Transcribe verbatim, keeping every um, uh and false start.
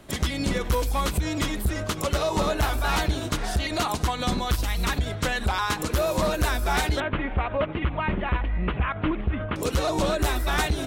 ìdí ni èkó continuity olówó làǹbárí ṣínà kan lọmọ ṣàìná mi pẹ́lá olówó làǹbárí lọ́sí fàbókì wájà Sakuti olówó làǹbárí